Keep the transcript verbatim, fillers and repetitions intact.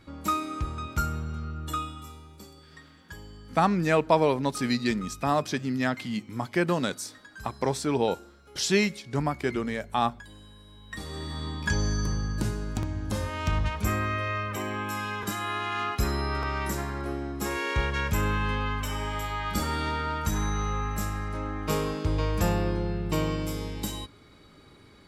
Tam měl Pavel v noci vidění, stál před ním nějaký Makedonec a prosil ho, přijď do Makedonie a...